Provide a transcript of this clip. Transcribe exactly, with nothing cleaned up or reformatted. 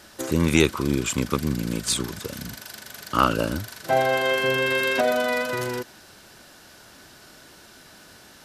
W tym wieku już nie powinni mieć złudzeń. Ale...